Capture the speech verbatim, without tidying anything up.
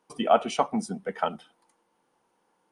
Die Artischocken sind bekannt.